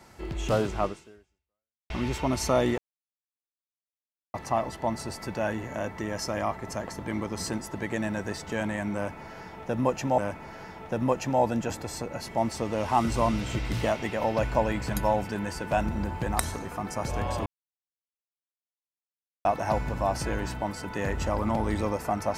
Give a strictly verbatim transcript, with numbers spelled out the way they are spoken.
Shows how the series. We just want to say our title sponsors today, uh, D S A Architects, have been with us since the beginning of this journey, and they're, they're much more. They're, they're much more than just a, a sponsor. They're hands-on as you could get. They get all their colleagues involved in this event, and they've been absolutely fantastic. So, without the help of our series sponsor D H L and all these other fantastic